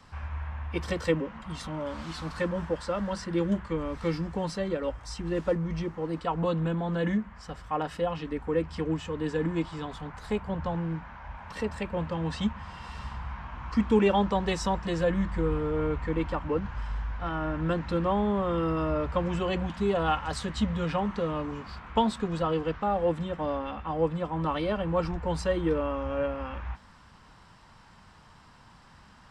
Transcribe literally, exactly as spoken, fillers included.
est très très bon. Ils sont, ils sont très bons pour ça. Moi, c'est des roues que, que je vous conseille. Alors, si vous n'avez pas le budget pour des carbones, même en alu, ça fera l'affaire. J'ai des collègues qui roulent sur des alus et qui en sont très contents, très très contents aussi. Plus tolérantes en descente les alus que, que les carbones. Euh, maintenant, euh, quand vous aurez goûté à, à ce type de jante, euh, je pense que vous n'arriverez pas à revenir, euh, à revenir en arrière. Et moi, je vous conseille... Euh,